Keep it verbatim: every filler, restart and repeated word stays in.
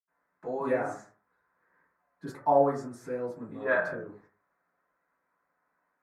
boys. Yeah. Just always in salesman mode, yeah. too.